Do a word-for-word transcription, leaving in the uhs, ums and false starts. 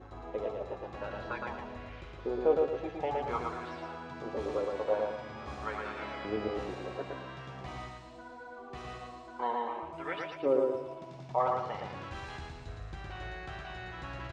The rest of the are the same.